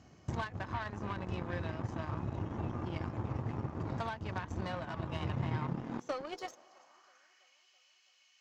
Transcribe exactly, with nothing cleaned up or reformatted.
It's like the hardest one to get rid of, so yeah. I feel like if I smell it, I'm gonna gain a pound. So we just